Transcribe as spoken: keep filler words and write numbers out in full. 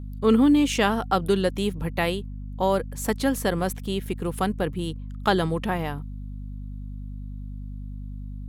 उन्होंने शाह अब्दुल लतीफ़ भट्टाई और सचल सरमस्त की फ़िक्र व फ़न पर भी क़लम उठाया।